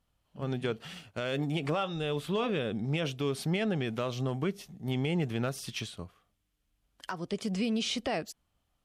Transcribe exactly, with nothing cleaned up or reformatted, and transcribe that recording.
Он идет. Главное условие, между сменами должно быть не менее двенадцати часов. А вот эти две не считаются?